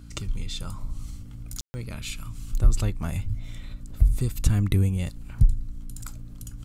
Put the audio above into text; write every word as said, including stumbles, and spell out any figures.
Give me a shell. We got a shell. That was like my fifth time doing it.